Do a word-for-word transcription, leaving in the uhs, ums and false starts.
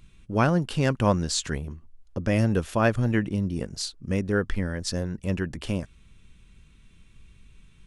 While encamped on this stream, a band of five hundred Indians made their appearance and entered the camp.